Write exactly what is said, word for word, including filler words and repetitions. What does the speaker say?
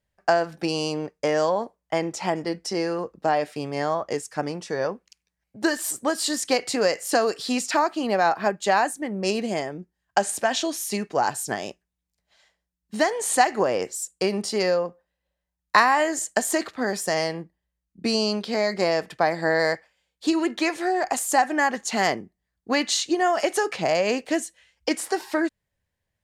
of being ill and tended to by a female is coming true. This, let's just get to it. So he's talking about how Jasmine made him a special soup last night. Then segues into, as a sick person being caregived by her, he would give her a seven out of ten, which, you know, it's okay because it's the first.